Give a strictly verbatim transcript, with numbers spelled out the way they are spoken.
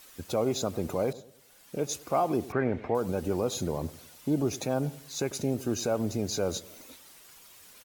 to tell you something twice, it's probably pretty important that you listen to him. Hebrews ten, sixteen through seventeen says,